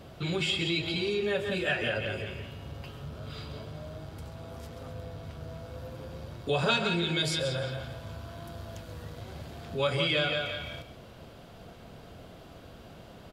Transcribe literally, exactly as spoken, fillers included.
المشركين في أعيادهم. وهذه المسألة وهي